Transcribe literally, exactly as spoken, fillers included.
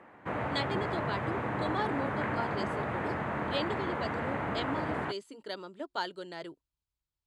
నటనతో పాటు Kumar motor car racer కూడా రెండు వేల పదిలో ఎంఆర్ఎఫ్ రేసింగ్ క్రమంలో పాల్గొన్నారు.